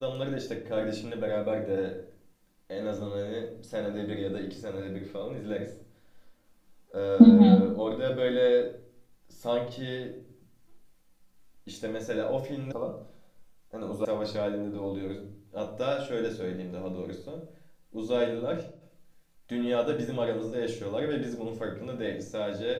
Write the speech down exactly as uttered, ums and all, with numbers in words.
Adamları da işte kardeşimle beraber de en azından hani senede bir ya da iki senede bir falan izleriz. Ee, Hı hı. Orada böyle sanki işte mesela o film falan hani uzay savaşı halinde de oluyoruz. Hatta şöyle söyleyeyim daha doğrusu. Uzaylılar dünyada bizim aramızda yaşıyorlar ve biz bunun farkında değiliz. Sadece